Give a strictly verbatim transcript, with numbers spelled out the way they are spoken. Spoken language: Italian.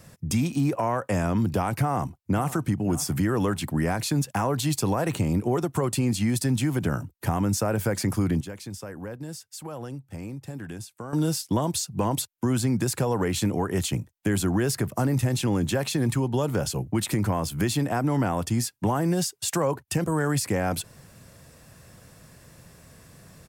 D E R M dot com. Not for people with severe allergic reactions, allergies to lidocaine, or the proteins used in Juvederm. Common side effects include injection site redness, swelling, pain, tenderness, firmness, lumps, bumps, bruising, discoloration, or itching. There's a risk of unintentional injection into a blood vessel, which can cause vision abnormalities, blindness, stroke, temporary scabs,